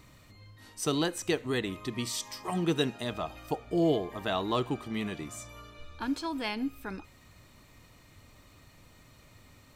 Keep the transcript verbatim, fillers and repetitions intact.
So let's get ready to be stronger than ever for all of our local communities. Until then, from